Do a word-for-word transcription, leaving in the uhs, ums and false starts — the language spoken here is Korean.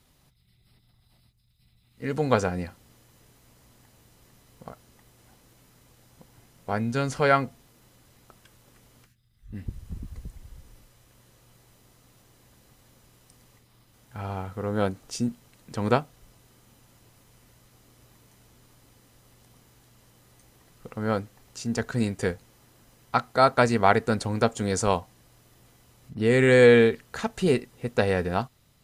일본 과자 아니야. 와, 완전 서양. 음. 아, 그러면 진 정답? 그러면 진짜 큰 힌트. 아까까지 말했던 정답 중에서 얘를 카피했다 해야 되나?